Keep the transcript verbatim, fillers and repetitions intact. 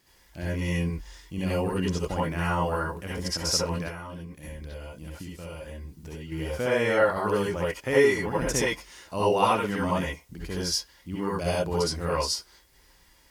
I mean, you know, we're getting to the point now where everything's kind of settling down, and, and uh, you know, FIFA and the U E F A are, are really like, hey, we're going to take a lot of your money because you were bad boys and girls.